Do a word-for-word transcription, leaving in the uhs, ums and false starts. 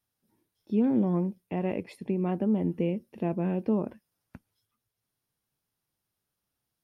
Qianlong era extremadamente trabajador.